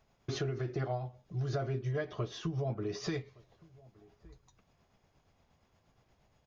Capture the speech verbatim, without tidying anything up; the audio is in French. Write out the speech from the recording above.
Monsieur le vétéran, vous avez dû être souvent blessé.